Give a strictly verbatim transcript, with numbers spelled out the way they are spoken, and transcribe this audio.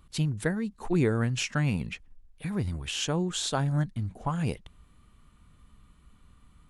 seemed very queer and strange. Everything was so silent and quiet.